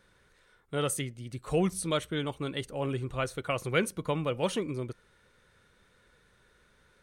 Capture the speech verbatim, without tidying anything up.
Ne, dass die, die, die Colts zum Beispiel noch einen echt ordentlichen Preis für Carson Wentz bekommen, weil Washington so ein bisschen